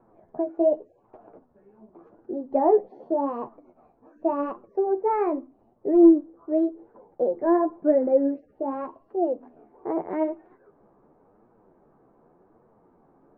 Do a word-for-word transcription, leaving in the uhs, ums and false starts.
because it's, you don't share sex with them. We, we, it got blue sexes, and, and